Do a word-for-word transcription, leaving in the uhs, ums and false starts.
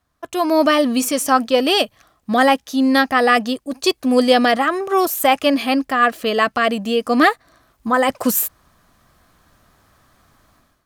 Automobile विशेषज्ञले मलाई किन्नका लागि उचित मूल्यमा राम्रो सेकेन्ड ह्यान्ड कार फेला पारिदिएकोमा मलाई खुसी छु।